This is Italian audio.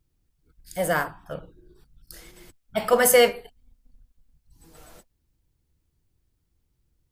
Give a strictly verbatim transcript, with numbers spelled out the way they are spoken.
Esatto. È come se